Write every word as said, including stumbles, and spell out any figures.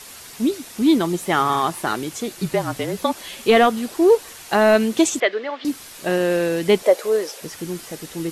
Oui, oui, non, mais c'est un, c'est un métier hyper intéressant. Et alors, du coup, euh, qu'est-ce qui t'a donné envie euh, d'être tatoueuse? Parce que donc, ça t'est tombé